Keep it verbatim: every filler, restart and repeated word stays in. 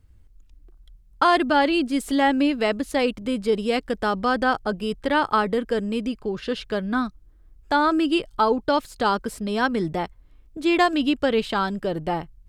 हर बारी जिसलै में वैबसाइट दे जरि'यै कताबा दा अगेतरा आर्डर करने दी कोशश करनां तां मिगी आउट आफ स्टाक सनेहा मिलदा ऐ, जेह्ड़ा मिगी परेशान करदा ऐ।